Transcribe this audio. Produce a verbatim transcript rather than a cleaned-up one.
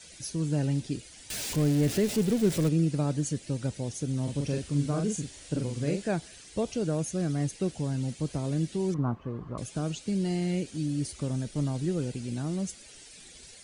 Suzelenki, koji je tek u drugoj polovini dvadesetog, a posebno početkom dvadeset prvog veka, počeo da osvaja mesto kojemu po talentu, značaju zaostavštine i skoro neponovljivoj originalnost